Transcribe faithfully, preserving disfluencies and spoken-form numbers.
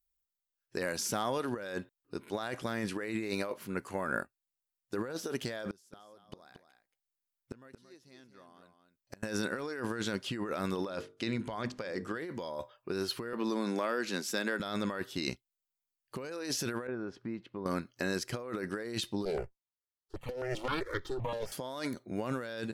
They are solid red with black lines radiating out from the corner. The rest of the cab is solid black. The marquee is hand-drawn and has an earlier version of Q*bert on the left, getting bonked by a gray ball with a square balloon large and centered on the marquee. Coily is to the right of the speech balloon and is colored a grayish blue. To Coily's right are two balls falling, one red